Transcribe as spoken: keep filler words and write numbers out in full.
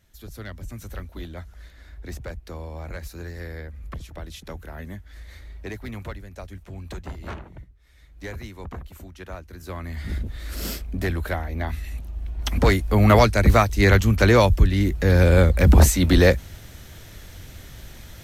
La situazione è abbastanza tranquilla rispetto al resto delle principali città ucraine ed è quindi un po' diventato il punto di, di arrivo per chi fugge da altre zone dell'Ucraina. Poi una volta arrivati e raggiunta Leopoli eh, è possibile